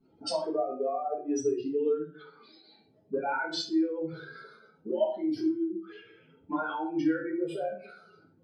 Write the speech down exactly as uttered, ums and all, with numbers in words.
talk about God is the healer, that I'm still walking through my own journey with that.